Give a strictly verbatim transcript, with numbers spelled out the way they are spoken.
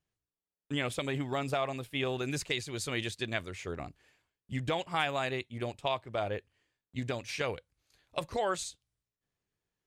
you know, somebody who runs out on the field. In this case, it was somebody who just didn't have their shirt on. You don't highlight it. You don't talk about it. You don't show it. Of course,